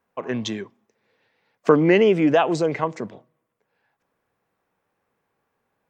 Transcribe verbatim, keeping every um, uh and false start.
out and do. For many of you, that was uncomfortable.